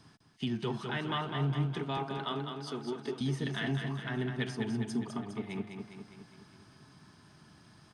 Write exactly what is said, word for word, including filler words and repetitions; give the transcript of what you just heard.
Fiel doch einmal ein Güterwagen an, so wurde dieser einfach einem Personenzug angehängt.